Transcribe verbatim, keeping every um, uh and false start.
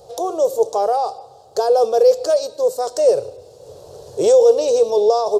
kunu fuqara, kalau mereka itu fakir, yughnihimullahu